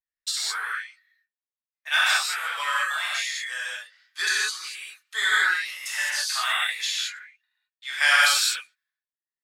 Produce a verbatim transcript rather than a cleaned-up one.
story. And I also want to remind you that this was a very intense time in history. You have some